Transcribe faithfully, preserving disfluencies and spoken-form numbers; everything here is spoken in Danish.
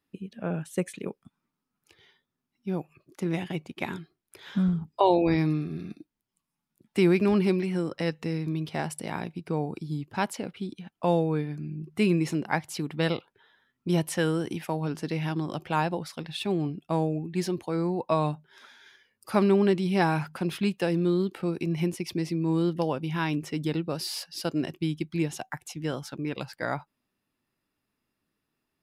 og sexliv. Jo, det vil jeg rigtig gerne. Mm. Og øhm, det er jo ikke nogen hemmelighed, at øh, min kæreste og jeg, vi går i parterapi, og øh, det er egentlig sådan et aktivt valg, vi har taget i forhold til det her med at pleje vores relation, og ligesom prøve at komme nogle af de her konflikter i møde på en hensigtsmæssig måde, hvor vi har en til at hjælpe os, sådan at vi ikke bliver så aktiveret, som vi ellers gør.